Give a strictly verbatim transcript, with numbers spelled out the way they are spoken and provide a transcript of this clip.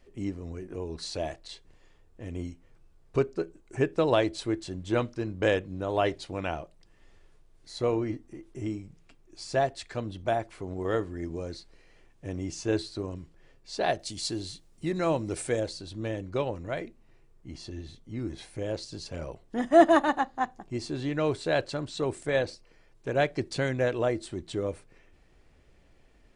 even with old Satch. And he put the hit the light switch and jumped in bed, and the lights went out. So he, he Satch comes back from wherever he was, and he says to him, Satch, he says, you know I'm the fastest man going, right? He says, you as fast as hell. He says, you know, Satch, I'm so fast that I could turn that light switch off